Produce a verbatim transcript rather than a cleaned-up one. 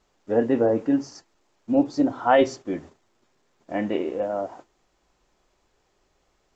where the vehicles moves in high speed, and uh,